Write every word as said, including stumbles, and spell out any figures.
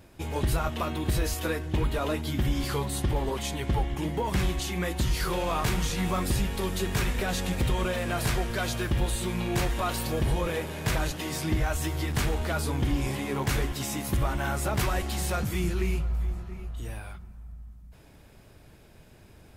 Od západu cez stred po ďaleký východ, spoločne po kluboch ničíme ticho a užívam si to tie prikážky, ktoré nás po každé posunú o pár stôp hore. Každý zlý jazyk je dôkazom výhry. Rok dvetisícdvanásť a vlajky sa dvihli. Yeah.